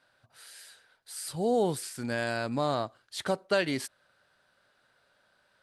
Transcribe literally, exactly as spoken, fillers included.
そうっすね。まあ、叱ったり